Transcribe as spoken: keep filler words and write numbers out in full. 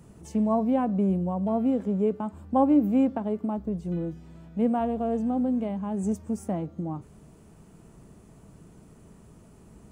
Si moi envie habiller, moi envie rire, moi envie vivre pareil que moi tout le monde. Mais malheureusement, je gagne dix pour cent moi.